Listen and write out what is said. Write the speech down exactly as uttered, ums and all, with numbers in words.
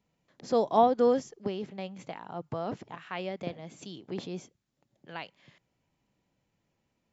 So all those wavelengths that are above are higher than the sea, which is like